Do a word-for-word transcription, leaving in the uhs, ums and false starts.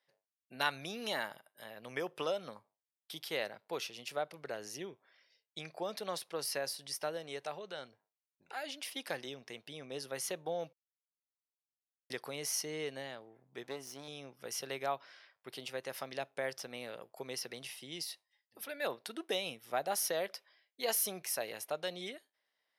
Na minha eh, no meu plano, que que era? Poxa, a gente vai para o Brasil enquanto o nosso processo de cidadania está rodando. Aí a gente fica ali um tempinho mesmo, vai ser bom conhecer, né, o bebezinho, vai ser legal, porque a gente vai ter a família perto também, o começo é bem difícil. Eu falei: "Meu, tudo bem, vai dar certo", e assim que sair a cidadania,